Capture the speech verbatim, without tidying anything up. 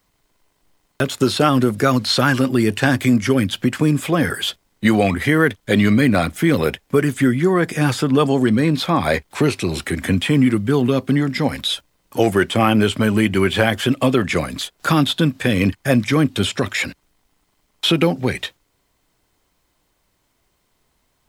That's the sound of gout silently attacking joints between flares. You won't hear it, and you may not feel it, but if your uric acid level remains high, crystals can continue to build up in your joints. Over time, this may lead to attacks in other joints, constant pain, and joint destruction. So don't wait.